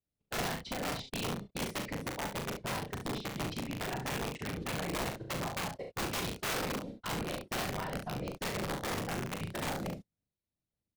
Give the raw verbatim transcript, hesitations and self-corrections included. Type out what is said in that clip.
În același timp, este cât se poate de clar că sunt și principii de la care niciunul dintre noi nu putem aparte, cum și am merită anuale sau merită de noastre sau diferite